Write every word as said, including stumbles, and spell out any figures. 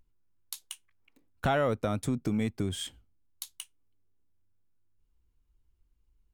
carrot and two tomatoes.